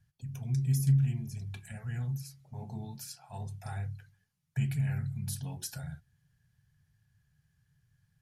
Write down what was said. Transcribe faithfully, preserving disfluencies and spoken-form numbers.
Die Punktdisziplinen sind Aerials, Moguls, Halfpipe, Big Air und Slopestyle.